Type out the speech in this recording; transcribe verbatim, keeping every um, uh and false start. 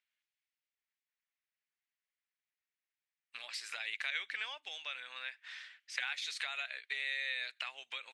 Nossa, isso daí caiu que nem uma bomba mesmo, né? Você acha que os caras é, tá roubando.